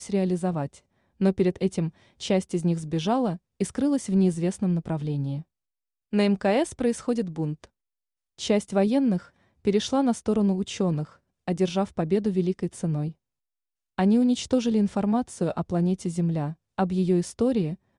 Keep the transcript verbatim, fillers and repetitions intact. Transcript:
реализовать, но перед этим часть из них сбежала и скрылась в неизвестном направлении. На эм ка эс происходит бунт. Часть военных перешла на сторону ученых, одержав победу великой ценой. Они уничтожили информацию о планете Земля, об ее истории,